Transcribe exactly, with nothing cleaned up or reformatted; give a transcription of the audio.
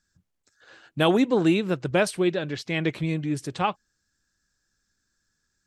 Now, we believe that the best way to understand a community is to talk